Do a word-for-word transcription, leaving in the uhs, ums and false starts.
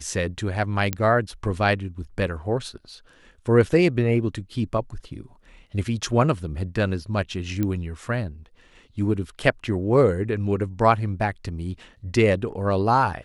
said to have my guards provided with better horses, for if they had been able to keep up with you, and if each one of them had done as much as you and your friend, you would have kept your word and would have brought him back to me, dead or alive.